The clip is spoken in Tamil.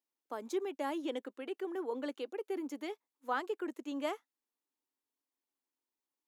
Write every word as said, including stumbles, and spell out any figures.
பஞ்சு மிட்டாய் எனக்கு பிடிக்கும்னு உங்களுக்கு எப்படி தெரிஞ்சது? வாங்கி கொடுத்துட்டீங்க.